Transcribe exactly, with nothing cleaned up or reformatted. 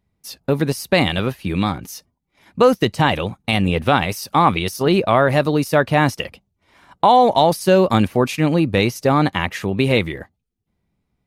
over the span of a few months. Both the title and the advice, obviously, are heavily sarcastic. All also, unfortunately, based on actual behavior.